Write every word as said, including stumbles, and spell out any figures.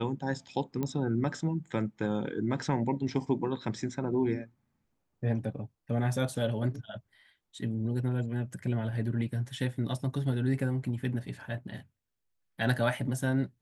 لو انت عايز تحط مثلا الماكسيمم، فانت الماكسيمم برضه مش هيخرج بره ال خمسين سنه دول يعني. فهمتك اه. طب انا هسألك سؤال، هو انت ش- من وجهة نظرك بما إنك بتتكلم على هيدروليكا، انت شايف ان اصلا قسم الهيدروليكا ده ممكن يفيدنا في ايه في حياتنا يعني؟ انا كواحد مثلا